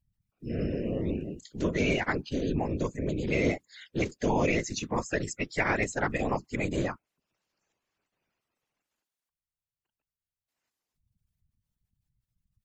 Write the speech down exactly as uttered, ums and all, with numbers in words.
mh, dove anche il mondo femminile lettore si ci possa rispecchiare, sarebbe un'ottima idea.